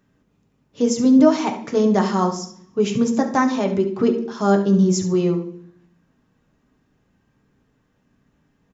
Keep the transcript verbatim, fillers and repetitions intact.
his widow had claimed the house, which Mister Tan had bequeathed her in his will.